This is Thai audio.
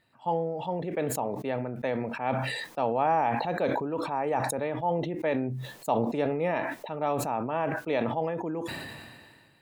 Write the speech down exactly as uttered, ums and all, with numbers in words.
ห้อง ห้องที่เป็น สอง เตียงมันเต็มครับ แต่ว่าถ้าเกิดคุณลูกค้าอยากจะได้ห้องที่เป็น สอง เตียงเนี่ย ทางเราสามารถเปลี่ยนห้องให้คุณลูก